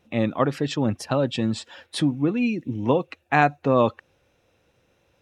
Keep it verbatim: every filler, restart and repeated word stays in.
and artificial intelligence to really look at the